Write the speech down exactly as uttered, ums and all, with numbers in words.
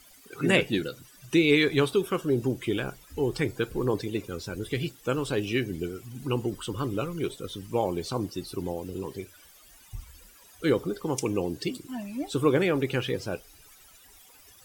Nej, ljudet. Det är, jag stod framför min bokhylla och tänkte på någonting liknande så här. Nu ska jag hitta någon så här jul, någon bok som handlar om just det, alltså vanlig samtidsroman eller någonting. Och jag kunde inte komma på någonting. Nej. Så frågan är om det kanske är så här,